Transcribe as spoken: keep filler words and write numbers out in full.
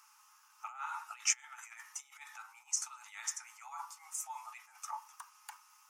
A riceve direttive dal ministro degli esteri Joachim von Ribbentrop.